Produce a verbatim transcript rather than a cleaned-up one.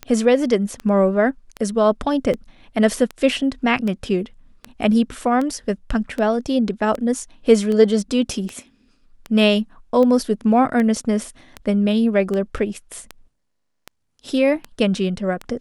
His residence, moreover, is well appointed and of sufficient magnitude, and he performs with punctuality and devoutness his religious duties, nay, almost with more earnestness than many regular priests." Here Genji interrupted.